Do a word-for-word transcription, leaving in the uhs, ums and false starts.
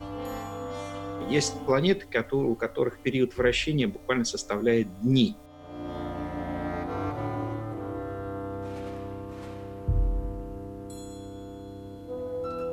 Есть планеты, которые, у которых период вращения буквально составляет дни.